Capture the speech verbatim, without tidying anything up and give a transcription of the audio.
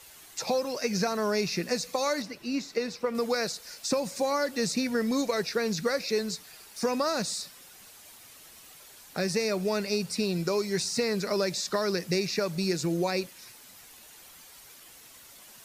Total exoneration. As far as the east is from the west, so far does he remove our transgressions from us. Isaiah one eighteen, though your sins are like scarlet, they shall be as white